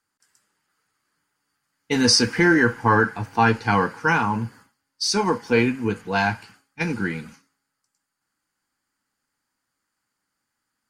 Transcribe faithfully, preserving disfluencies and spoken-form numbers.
In the superior part a five-tower crown, silver-plated with black and green.